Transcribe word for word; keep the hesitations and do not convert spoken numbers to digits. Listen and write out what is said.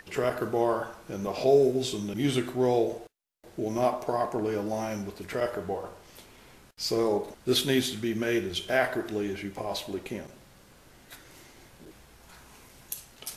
tracker bar, and the holes in the music roll will not properly align with the tracker bar. So this needs to be made as accurately as you possibly can.